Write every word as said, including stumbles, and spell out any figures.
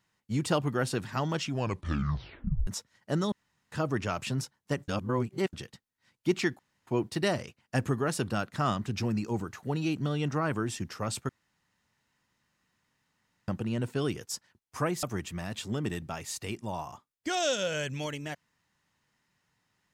You tell Progressive how much you want to pay, and they'll coverage options that cover it. Get your quote today at Progressive dot com to join the over twenty-eight million drivers who trust Progressive Company and Affiliates. Price coverage match limited by state law. Good morning, Matt.